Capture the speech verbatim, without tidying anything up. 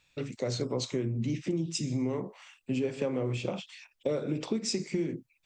Qualification parce que définitivement, je vais faire ma recherche. Euh, le truc, c'est que